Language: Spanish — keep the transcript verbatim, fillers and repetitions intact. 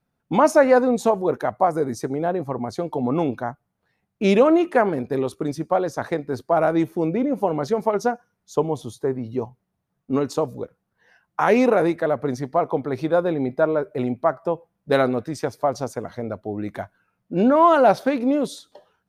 Más allá de un software capaz de diseminar información como nunca, irónicamente los principales agentes para difundir información falsa somos usted y yo, no el software. Ahí radica la principal complejidad de limitar la, el impacto de las noticias falsas en la agenda pública. No a las fake news,